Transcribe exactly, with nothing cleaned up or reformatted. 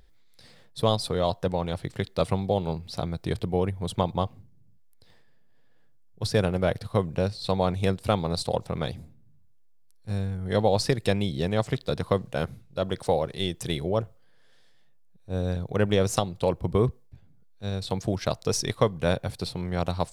så ansåg jag att det var när jag fick flytta från barndomshemmet i Göteborg hos mamma. Och sedan iväg till Skövde som var en helt främmande stad för mig. Jag var cirka nio när jag flyttade till Skövde. Där jag blev kvar i tre år. Och det blev samtal på B U P som fortsattes i Skövde eftersom jag hade haft